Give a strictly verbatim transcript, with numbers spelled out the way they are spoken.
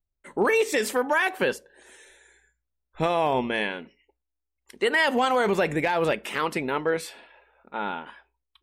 Reese's for breakfast. Oh, man. Didn't they have one where it was like the guy was like counting numbers? Uh,